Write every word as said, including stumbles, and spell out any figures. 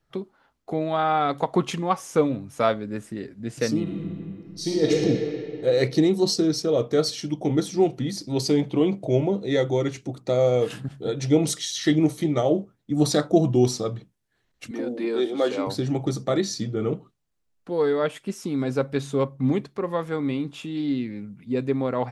com a, com a continuação, sabe, desse, desse anime. Sim, sim, é tipo, é, é que nem você, sei lá, ter assistido o começo de One Piece, você entrou em coma e agora, tipo, que tá, é, digamos que chegue no final e você acordou, sabe? Meu Tipo, eu Deus do imagino que céu. seja uma coisa parecida, não? Pô, eu acho que sim, mas a pessoa muito provavelmente ia demorar o